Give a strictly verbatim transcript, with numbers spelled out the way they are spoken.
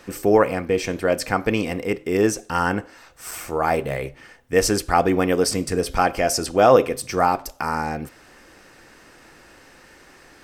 for Ambition Threads Company, and it is on Friday. This is probably when you're listening to this podcast as well. It gets dropped on